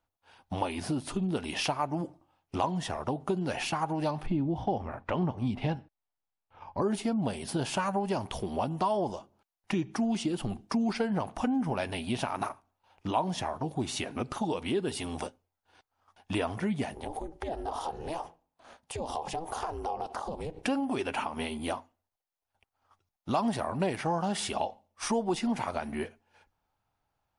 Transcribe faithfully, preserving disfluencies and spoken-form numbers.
每次村子里杀猪，郎显都跟在杀猪匠屁股后面整整一天，而且每次杀猪匠捅完刀子，这猪血从猪身上喷出来那一刹那，郎显都会显得特别的兴奋，两只眼睛会变得很亮，就好像看到了特别珍贵的场面一样。郎显那时候他小，说不清啥感觉，